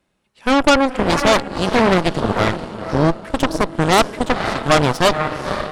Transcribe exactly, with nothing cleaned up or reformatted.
혈관을 통해서 이동하게 됩니다. 그 표적세포나 표적기관에서